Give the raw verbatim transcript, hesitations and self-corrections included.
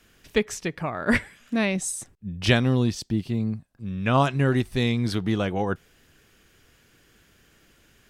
fixed a car. Nice. Generally speaking, not nerdy things would be like what we're